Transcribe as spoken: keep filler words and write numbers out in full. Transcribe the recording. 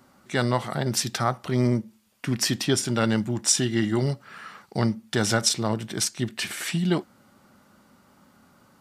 gerne noch ein Zitat bringen. Du zitierst in deinem Buch C G Jung und der Satz lautet, es gibt viele